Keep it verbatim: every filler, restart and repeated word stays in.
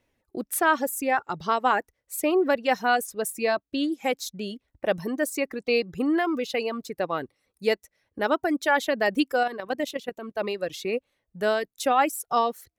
उत्साहस्य अभावात्, सेन् वर्यः स्वस्य पी.एच्.डी. प्रबन्धस्य कृते भिन्नं विषयं चितवान्, यत् नवपञ्चाशदधिक नवदशशतं तमे वर्षे द चाय्स् आफ्